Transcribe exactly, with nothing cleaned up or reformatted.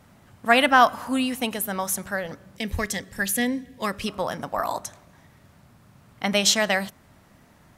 Write about who you think is the most important, important person or people in the world. And they share their